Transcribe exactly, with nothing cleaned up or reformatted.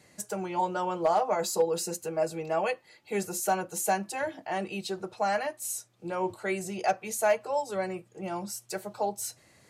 system we all know and love, our solar system as we know it. Here's the sun at the center and each of the planets. No crazy epicycles or any, you know, difficult